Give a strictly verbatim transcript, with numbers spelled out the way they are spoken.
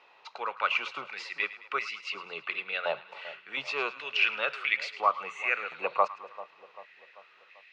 скоро почувствуют на себе позитивные перемены. Ведь тот же Netflix, платный сервер для просмотра